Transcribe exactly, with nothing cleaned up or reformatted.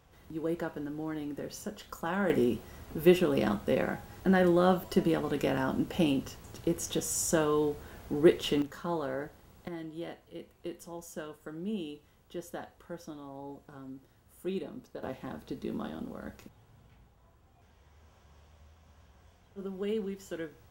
You wake up in the morning, there's such clarity visually out there. And I love to be able to get out and paint. It's just so rich in color. And yet it, it's also, for me, just that personal um, freedom that I have to do my own work. The way we've sort of